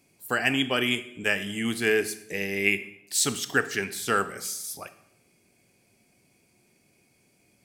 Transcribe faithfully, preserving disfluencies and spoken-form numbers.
for anybody that uses a subscription service like